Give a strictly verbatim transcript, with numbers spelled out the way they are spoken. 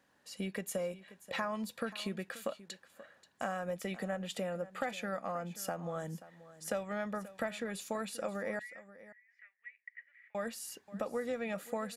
So you could say pounds per cubic foot. Um, and so you can understand the pressure on someone. So remember, pressure is force over area. Force, but we're giving a force